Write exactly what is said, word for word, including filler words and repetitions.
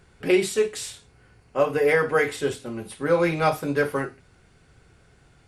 Basics of the air brake system. It's really nothing different